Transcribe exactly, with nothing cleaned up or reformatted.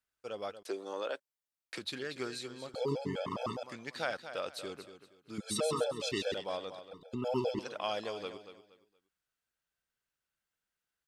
baktığın olarak kötülüğe göz yummak günlük hayatta atıyorum. Duygusal şeylere bağlanabilir, aile olabilir.